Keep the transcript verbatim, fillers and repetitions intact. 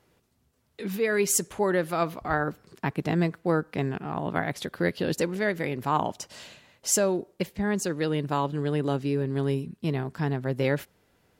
very supportive of our academic work and all of our extracurriculars. They were very, very involved. So if parents are really involved and really love you and really, you know, kind of are there